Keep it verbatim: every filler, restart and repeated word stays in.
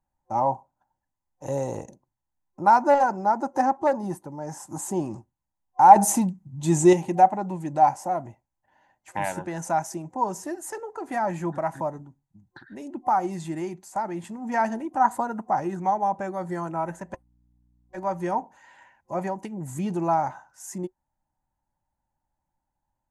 tal. É, nada, nada terraplanista, mas assim, há de se dizer que dá pra duvidar, sabe? Tipo, se Cara, pensar assim, pô, você você nunca viajou pra fora do, nem do país direito, sabe? A gente não viaja nem pra fora do país, mal mal pega o avião, e na hora que você pega o avião, o avião tem um vidro lá